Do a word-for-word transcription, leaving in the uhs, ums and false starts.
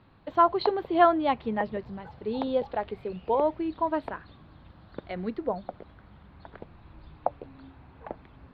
O pessoal costuma se reunir aqui nas noites mais frias para aquecer um pouco e conversar. É muito bom.